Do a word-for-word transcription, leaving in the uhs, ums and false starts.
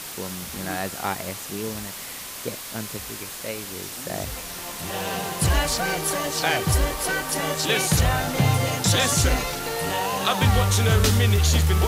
from, you know, as artists, we all want to get onto bigger stages. So. Hey, listen, listen. I've been watching her a minute. She's been.